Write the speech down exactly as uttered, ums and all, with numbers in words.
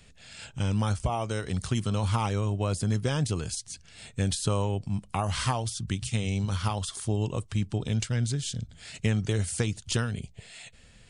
And my father in Cleveland, Ohio, was an evangelist. And so our house became a house full of people in transition in their faith journey.